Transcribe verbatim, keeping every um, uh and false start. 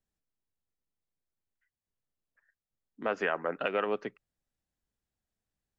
Mas, yeah, mano, agora vou ter que